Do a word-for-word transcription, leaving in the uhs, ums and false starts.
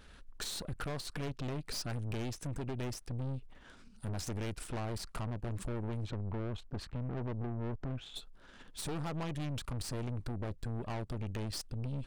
Across great lakes I have gazed into the days to be, and as the great flies come upon four wings of ghost to skim over blue waters, so have my dreams come sailing two by two out of the days to be.